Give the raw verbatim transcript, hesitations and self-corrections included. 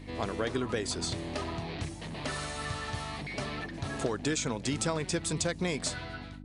on a regular basis. For additional detailing tips and techniques,